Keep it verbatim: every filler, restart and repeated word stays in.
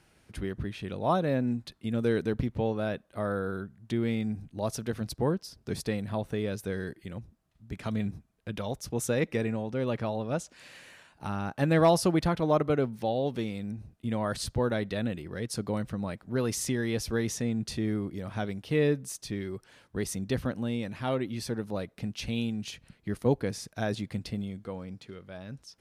which we appreciate a lot. And, you know, there, there are people that are doing lots of different sports. They're staying healthy as they're, you know, becoming adults, we'll say, getting older like all of us. Uh, and they're also, we talked a lot about evolving, you know, our sport identity, right? So going from like really serious racing to, you know, having kids to racing differently, and how do you sort of like can change your focus as you continue going to events.